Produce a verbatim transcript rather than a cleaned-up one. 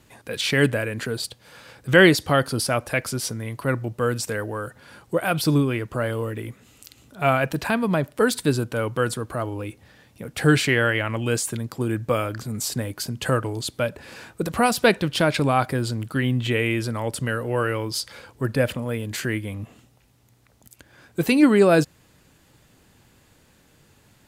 that shared that interest. The various parks of South Texas and the incredible birds there were, were absolutely a priority. Uh, at the time of my first visit, though, birds were probably you know, tertiary on a list that included bugs and snakes and turtles, but with the prospect of chachalakas and green jays and Altamira orioles were definitely intriguing. The thing you realize